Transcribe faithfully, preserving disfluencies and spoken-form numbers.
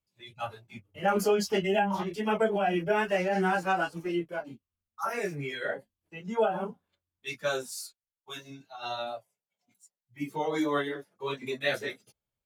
Era msonste era mkitima kwa Uganda ila na sala tupelekani. I am here because when uh before we were going to get married,